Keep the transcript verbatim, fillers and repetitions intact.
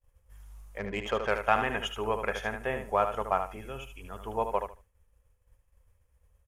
En dicho certamen estuvo presente en cuatro partidos y no tuvo oportunidad.